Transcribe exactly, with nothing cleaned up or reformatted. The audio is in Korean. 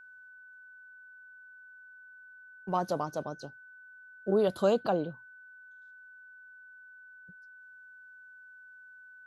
맞아, 맞아, 맞아. 오히려 더 헷갈려.